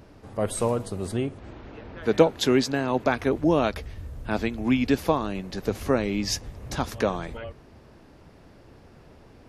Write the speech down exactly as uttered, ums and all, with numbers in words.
Both sides of his leg. The doctor is now back at work, having redefined the phrase tough guy.